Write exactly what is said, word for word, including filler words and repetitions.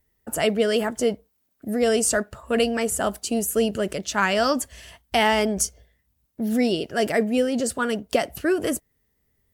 I really have to really start putting myself to sleep like a child and read. Like, I really just want to get through this.